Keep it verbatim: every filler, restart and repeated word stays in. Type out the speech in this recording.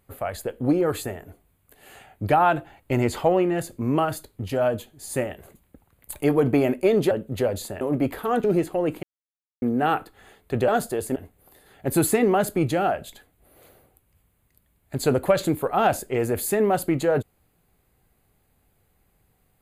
sacrifice that we are sin. God, in His holiness, must judge sin. It would be an unjudged sin. It would be contrary to His holy kingdom not to do justice. And so sin must be judged. And so the question for us is, if sin must be judged,